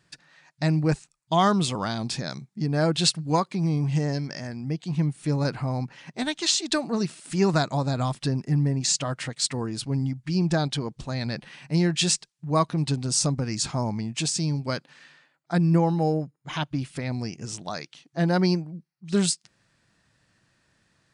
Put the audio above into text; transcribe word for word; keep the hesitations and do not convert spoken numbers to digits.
and with arms around him, you know, just welcoming him and making him feel at home. And I guess you don't really feel that all that often in many Star Trek stories when you beam down to a planet and you're just welcomed into somebody's home and you're just seeing what a normal, happy family is like. And I mean, there's